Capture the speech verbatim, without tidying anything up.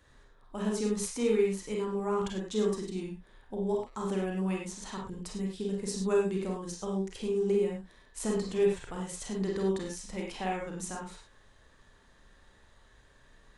Or has your mysterious inamorata jilted you, or what other annoyance has happened to make you look as woebegone as old King Lear, sent adrift by his tender daughters to take care of himself?